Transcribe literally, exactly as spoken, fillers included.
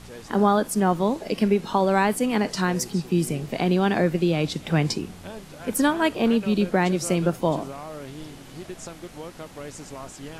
And while it's novel, it can be polarising and at times confusing for anyone over the age of twenty. It's not like any beauty brand you've seen before. He did some good World Cup races last year.